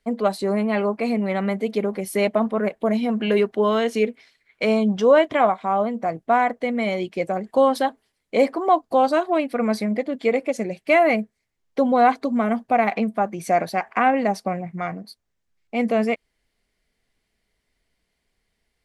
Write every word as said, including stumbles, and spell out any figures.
acentuación en algo que genuinamente quiero que sepan. Por, e- por ejemplo, yo puedo decir, eh, yo he trabajado en tal parte, me dediqué a tal cosa. Es como cosas o información que tú quieres que se les quede. Tú muevas tus manos para enfatizar, o sea, hablas con las manos. Entonces,